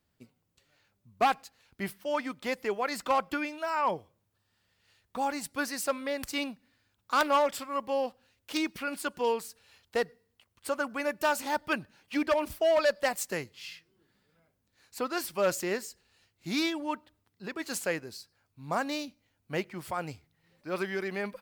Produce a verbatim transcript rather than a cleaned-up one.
But before you get there, what is God doing now? God is busy cementing unalterable key principles that so that when it does happen, you don't fall at that stage. So this verse says, he would, let me just say this, money make you funny. Those of you remember?